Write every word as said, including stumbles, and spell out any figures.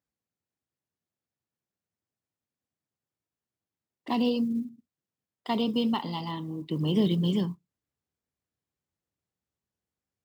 Ca đêm ca đêm bên bạn là làm từ mấy giờ đến mấy giờ?